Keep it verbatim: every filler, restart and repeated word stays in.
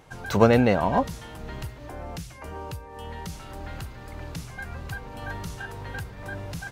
두 번 했네요.